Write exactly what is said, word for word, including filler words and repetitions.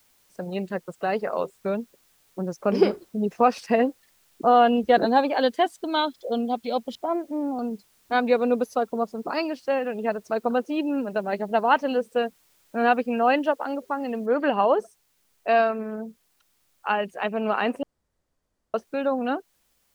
dann jeden Tag das Gleiche ausführen. Und das konnte ich mir nicht vorstellen. Und ja, dann habe ich alle Tests gemacht und habe die auch bestanden. Und dann haben die aber nur bis zwei Komma fünf eingestellt und ich hatte zwei Komma sieben und dann war ich auf der Warteliste. Und dann habe ich einen neuen Job angefangen in einem Möbelhaus, ähm, als einfach nur Einzelausbildung, ne?